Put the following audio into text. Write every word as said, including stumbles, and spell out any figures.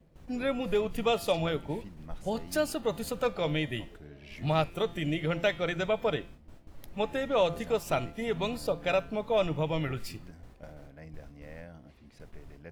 रे मु देउथिबा समय को पचास प्रतिशत कमे दे मात्र तीन घंटा करदेबा परे मते एबे अधिक शांति एवं सकारात्मक अनुभव मिलुछि।